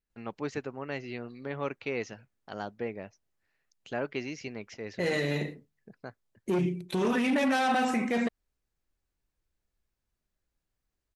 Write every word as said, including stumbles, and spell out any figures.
No pudiste tomar una decisión mejor que esa, a Las Vegas. Claro que sí, sin excesos. Eh, y tú dime nada más en qué